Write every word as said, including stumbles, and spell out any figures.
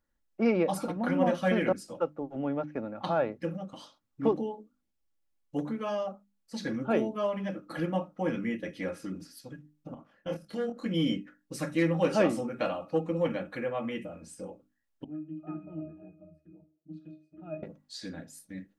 いえいえ、あそこで浜車で入れ松だっるんですか？たと思いますけどね。はあ、い。でもなんか、向と、こう、僕が、確かに向こうはい。側になんか車っぽいの見えた気がするんですよ。それかな。なんか遠くに、先の方でちょっと遊はい。んでたら、遠くの方になんか車見えたんですよ。どこに行ってるかなって思ったんですけど、もしかしたらそれかはい。もしれないですね。